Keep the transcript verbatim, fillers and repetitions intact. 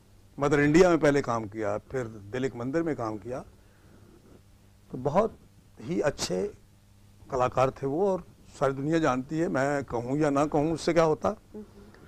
Mother India में पहले काम किया, फिर दिल एक मंदिर में काम किया। तो बहुत ही अच्छे कलाकार थे वो, और सारी दुनिया जानती है, मैं कहूँ या ना कहूँ उससे क्या होता।